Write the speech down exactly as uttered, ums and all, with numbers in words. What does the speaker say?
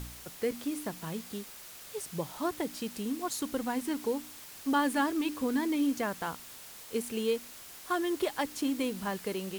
دفتر کی صفائی کی اس بہت اچھی ٹیم اور سپروائزر کو بازار میں کھونا نہیں چاہتا، اس لیے ہم ان کی اچھی دیکھ بھال کریں گے۔